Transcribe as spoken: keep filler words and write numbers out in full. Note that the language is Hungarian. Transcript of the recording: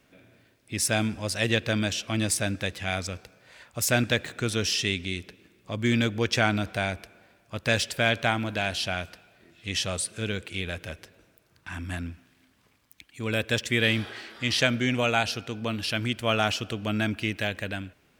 Hiszem az egyetemes anyaszentegyházat, a szentek közösségét, a bűnök bocsánatát, a test feltámadását és az örök életet. Amen. Jól lehet, testvéreim, én sem bűnvallásotokban, sem hitvallásotokban nem kételkedem.